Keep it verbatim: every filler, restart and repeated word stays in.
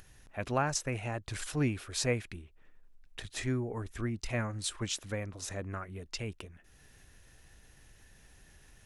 At last they had to flee for safety, to two or three towns which the Vandals had not yet taken.